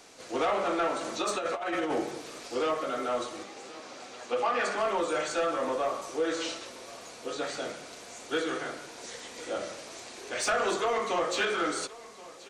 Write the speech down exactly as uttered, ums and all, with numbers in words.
without announcement, just like I knew without an announcement. The funniest one was Ihsan Ramadan. Where is Where's Ihsan? Raise your hand. Yeah. Ihsan was going to her children's